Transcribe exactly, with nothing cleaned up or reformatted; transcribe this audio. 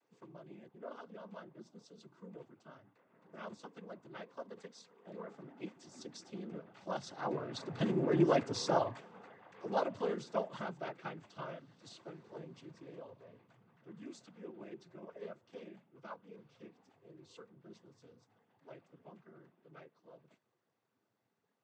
for money. And you know how the online businesses accrue over time. Now, something like the nightclub that takes anywhere from eight to sixteen plus hours, depending on where you like to sell. A lot of players don't have that kind of time to spend playing G T A all day. There used to be a way to go A F K without being kicked in certain businesses, like the bunker, the nightclub,